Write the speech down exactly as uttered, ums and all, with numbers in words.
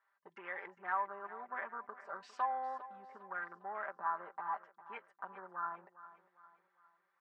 The Dare is now available wherever books are sold. You can learn more about it at get underlined